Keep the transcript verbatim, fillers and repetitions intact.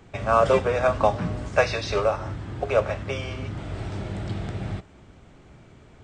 啊，都比香港低少少啦，屋又平啲。